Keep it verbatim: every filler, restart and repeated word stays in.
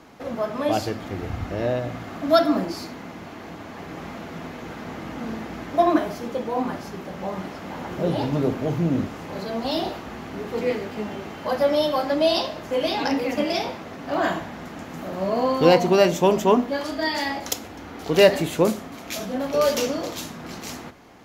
পাশের থেকে। হ্যাঁ বদমাইশ বদমাইশ এটা বদমাইশ এটা বদমাইশ এই দুটো কফি ওজমে ওজমে ওজমে ছেলে বাকি ছেলে বাবা ও কোথায় আছিস কোথায় আছিস শোন শোন কোথায় আছিস শোন ওজনে গো দুরু